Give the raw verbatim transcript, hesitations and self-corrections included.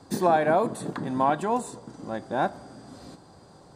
Slide out in modules like that.